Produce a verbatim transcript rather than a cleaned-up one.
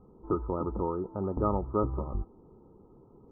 Research Laboratory, and McDonald's Restaurant.